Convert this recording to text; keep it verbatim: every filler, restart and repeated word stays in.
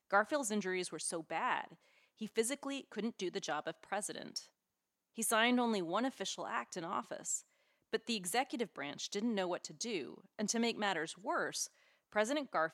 Garfield's injuries were so bad, he physically couldn't do the job of president. He signed only one official act in office, but the executive branch didn't know what to do, and to make matters worse, President Garfield